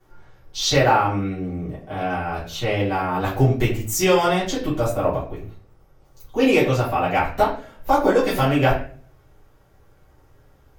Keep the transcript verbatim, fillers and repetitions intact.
c'è la, mm, eh, c'è la, la competizione, c'è tutta sta roba qui. Quindi che cosa fa la gatta? Fa quello che fanno i gatti.